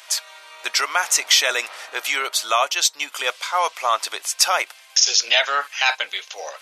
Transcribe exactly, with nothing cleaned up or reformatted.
the dramatic shelling of Europe's largest nuclear power plant of its type. This has never happened before.